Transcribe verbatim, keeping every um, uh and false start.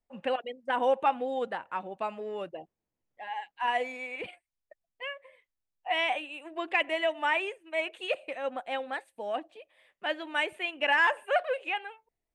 Pelo menos a roupa muda, a roupa muda. A aí é, e o Bancadelho é o mais meio que é o é o mais forte, mas o mais sem graça, porque não